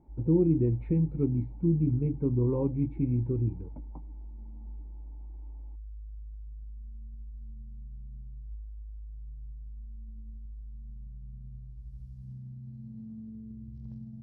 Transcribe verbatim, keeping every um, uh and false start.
Autori del Centro di Studi Metodologici di Torino.